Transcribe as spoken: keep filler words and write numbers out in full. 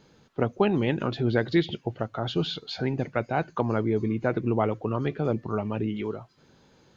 Freqüentment, els seus èxits o fracassos s'han interpretat com la viabilitat global econòmica del programari lliure.